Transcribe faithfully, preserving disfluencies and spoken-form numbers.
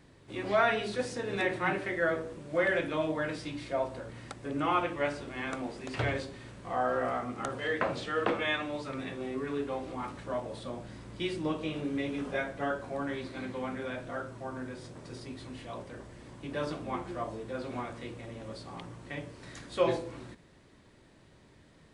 Yeah, well, he's just sitting there trying to figure out where to go, where to seek shelter. They're not aggressive animals. These guys are um, are very conservative animals, and, and they really don't want trouble. So he's looking maybe at that dark corner. He's going to go under that dark corner to, to seek some shelter. He doesn't want trouble. He doesn't want to take any of us on. Okay, so.